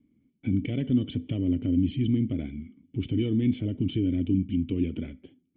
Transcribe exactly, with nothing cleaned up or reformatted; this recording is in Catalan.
Encara que no acceptava l'academicisme imperant, posteriorment se l'ha considerat un pintor lletrat.